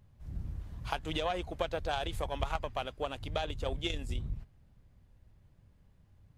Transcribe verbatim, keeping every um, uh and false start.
Hatujawahi kupata taarifa kwamba hapa panakuwa na kibali cha ujenzi